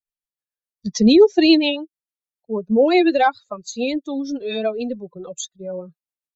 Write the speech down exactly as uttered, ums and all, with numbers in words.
De toanielferiening koe it moaie bedrach fan tsien tûzen euro yn de boeken opskriuwe.